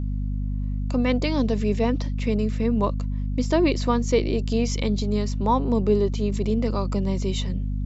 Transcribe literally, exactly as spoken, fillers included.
Commenting on the revamped training framework, Mister Ritzwan said it gives engineers more mobility within the organisation.